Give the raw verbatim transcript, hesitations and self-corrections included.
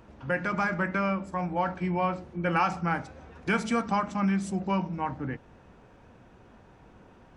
better by better from what he was in the last match. Just your thoughts on his superb not today.